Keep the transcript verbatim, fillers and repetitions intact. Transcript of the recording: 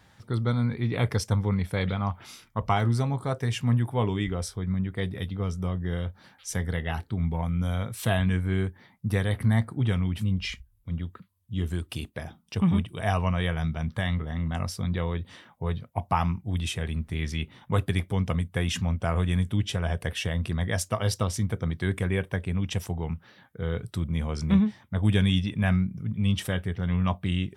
Közben így elkezdtem vonni fejben a, a párhuzamokat, és mondjuk való igaz, hogy mondjuk egy, egy gazdag szegregátumban felnövő gyereknek ugyanúgy nincs mondjuk jövőképe, csak uh-huh. úgy el van a jelenben tengleng, mert azt mondja, hogy, hogy apám úgyis elintézi, vagy pedig pont, amit te is mondtál, hogy én itt úgyse lehetek senki, meg ezt a, ezt a szintet, amit ők elértek, én úgyse fogom ö, tudni hozni. Uh-huh. Meg ugyanígy nem, nincs feltétlenül napi